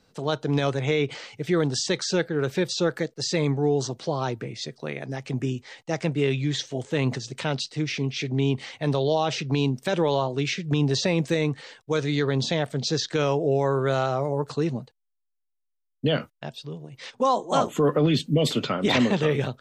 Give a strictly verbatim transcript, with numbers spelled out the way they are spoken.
to let them know that, hey, if you're in the Sixth Circuit or the Fifth Circuit, the same rules apply, basically. And that can be that can be a useful thing, because the Constitution should mean, and the law should mean, federal law at least should mean the same thing, whether you're in San Francisco or uh, or Cleveland. Yeah, absolutely. Well, well, well, for at least most of the time. Yeah, some of the there time. you go.